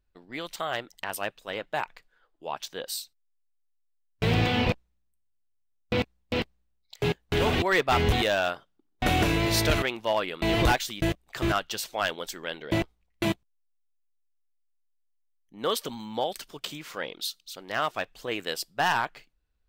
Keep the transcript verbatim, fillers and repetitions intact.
in real time as I play it back. Watch this. Don't worry about the uh, stuttering volume. It will actually come out just fine once we render it. Notice the multiple keyframes. So now if I play this back,